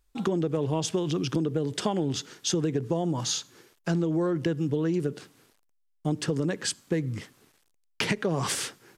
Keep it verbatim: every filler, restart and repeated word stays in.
going to build hospitals, it was going to build tunnels so they could bomb us. And the world didn't believe it until the next big kickoff